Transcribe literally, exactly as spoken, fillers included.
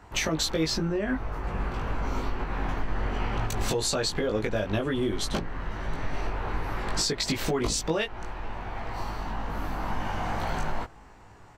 trunk space in there. Full-size spare, look at that, never used. sixty forty split.